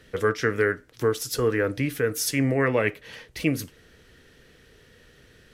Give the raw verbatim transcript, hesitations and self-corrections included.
by virtue of their versatility on defense, seem more like teams